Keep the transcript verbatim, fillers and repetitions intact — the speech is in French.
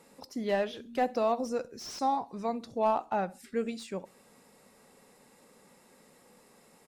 Courtillage, quatorze, cent vingt-trois à Fleury-sur-Orge